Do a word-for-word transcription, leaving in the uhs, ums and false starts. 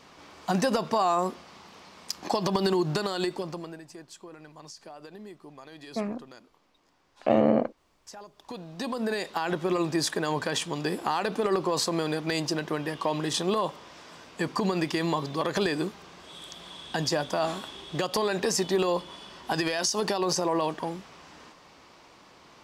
అంతే తప్ప కొంతమందిని ఉద్దనాలి, కొంతమందిని చేర్చుకోవాలనే మనసు కాదని మీకు మనవి చేసుకుంటున్నాను. చాలా కొద్ది మందిని ఆడపిల్లలను తీసుకునే అవకాశం ఉంది. ఆడపిల్లల కోసం మేము నిర్ణయించినటువంటి అకామిడేషన్లో ఎక్కువ మందికి ఏం మాకు దొరకలేదు. అంచేత గతంలో అంటే సిటీలో అది వేసవికాలం సెలవులు అవటం,